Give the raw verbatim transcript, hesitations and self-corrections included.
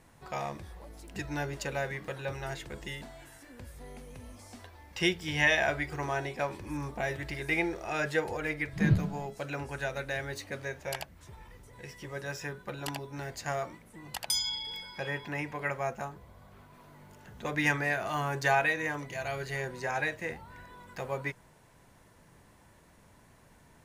का जितना भी चला अभी पल्लव नाशपाती ठीक ही है, अभी खुरमानी का प्राइस भी ठीक है, लेकिन जब ओले गिरते हैं तो वो पल्लम को ज़्यादा डैमेज कर देता है, इसकी वजह से पल्लम उतना अच्छा रेट नहीं पकड़ पाता। तो अभी हमें जा रहे थे, हम ग्यारह बजे अभी जा रहे थे, तब अभी